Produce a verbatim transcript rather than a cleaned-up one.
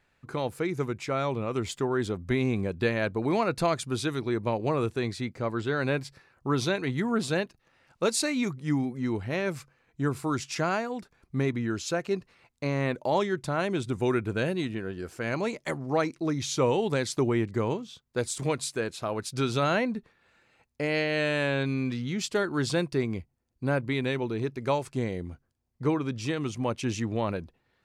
Called Faith of a Child and Other Stories of Being a Dad. But we want to talk specifically about one of the things he covers there, and that's resentment. You resent, let's say you you you have your first child, maybe your second, and all your time is devoted to that, you, you know, your family, and rightly so. That's the way it goes. That's what's that's how it's designed. And you start resenting not being able to hit the golf game, go to the gym as much as you wanted,